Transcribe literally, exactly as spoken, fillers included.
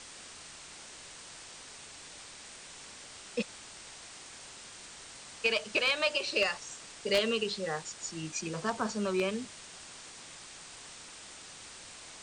Cre créeme que llegas, créeme que llegas. Si, si lo estás pasando bien,